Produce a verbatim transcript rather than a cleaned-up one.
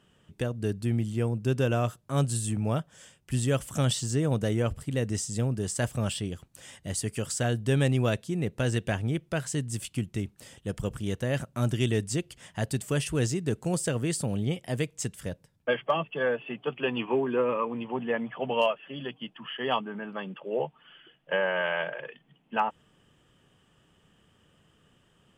Perte de deux millions de dollars en dix-huit mois. Plusieurs franchisés ont d'ailleurs pris la décision de s'affranchir. La succursale de Maniwaki n'est pas épargnée par cette difficulté. Le propriétaire, André Leduc, a toutefois choisi de conserver son lien avec Tite-Frette. Je pense que c'est tout le niveau, là, au niveau de la microbrasserie là, qui est touché en deux mille vingt-trois. Euh,